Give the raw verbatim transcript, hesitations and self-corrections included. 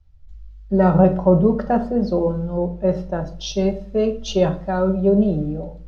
La reprodukta sezono estas ĉefe ĉirkaŭ junio.